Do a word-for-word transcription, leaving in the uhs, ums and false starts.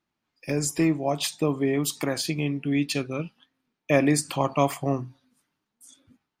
As they watched the waves crashing into each other, Alice thought of home.